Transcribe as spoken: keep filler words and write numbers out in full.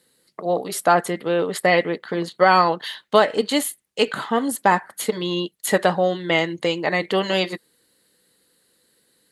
what we started with. We started with Chris Brown, but it just it comes back to me to the whole men thing, and I don't know if